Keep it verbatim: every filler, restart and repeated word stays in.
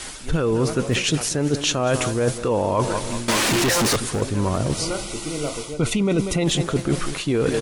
proposed that they should send a child to Red Dog, a distance of forty miles, where female attention could be procured.